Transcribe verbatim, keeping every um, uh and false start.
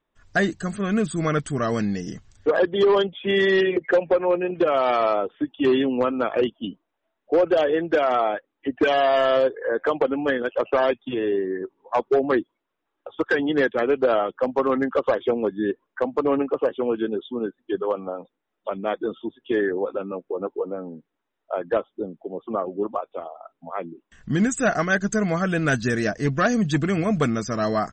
Ai, kamfanonin su ma na turawan ne. To, ai yawanci kamfanonin da suke yin wannan aiki, ko da inda ita kamfanin mai na ƙasa ke haƙo mai, sukan yi ne tare da kamfanonin ƙasashen waje. Kamfanonin ƙasashen waje ne su ne suke da wannan ɓanna ɗin, su suke waɗannan kone-konen gas ɗin kuma suna gurɓata muhalli. Minista a ma'aikatar muhallin Najeriya Ibrahim Jibrin Wamban Nasarawa